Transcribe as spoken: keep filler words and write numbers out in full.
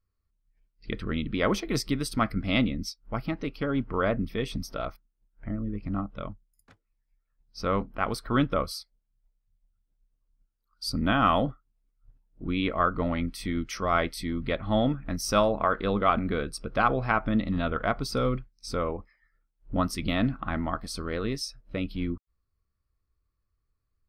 to get to where you need to be. I wish I could just give this to my companions. Why can't they carry bread and fish and stuff? Apparently they cannot, though. So that was Corinthos. So now we are going to try to get home and sell our ill-gotten goods. But that will happen in another episode. So once again, I'm Marcus Aurelius. Thank you